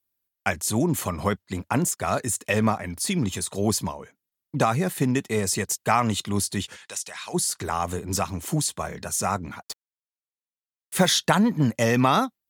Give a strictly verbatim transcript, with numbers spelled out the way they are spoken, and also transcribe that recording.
Als Sohn von Häuptling Ansgar ist Elmar ein ziemliches Großmaul. Daher findet er es jetzt gar nicht lustig, dass der Haussklave in Sachen Fußball das Sagen hat. »Verstanden, Elmar?«